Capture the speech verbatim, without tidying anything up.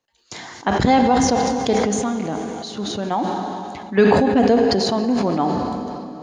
Après avoir sorti quelques singles sous ce nom, le groupe adopte son nouveau nom.